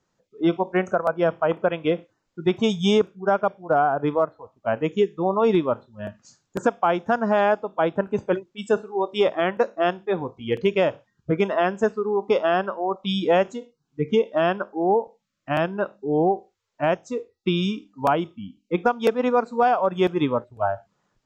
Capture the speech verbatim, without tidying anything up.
तो ए को प्रिंट करवा दिया, एफ फाइव करेंगे तो देखिए ये पूरा का पूरा रिवर्स हो चुका है। देखिए दोनों ही रिवर्स हुए हैं। जैसे पाइथन है तो पाइथन की स्पेलिंग पी से शुरू होती है एंड एन पे होती है, ठीक है, लेकिन एन से शुरू होके एन ओ टी एच, देखिए N O N O H T Y P, एकदम ये भी रिवर्स हुआ है और ये भी रिवर्स हुआ है।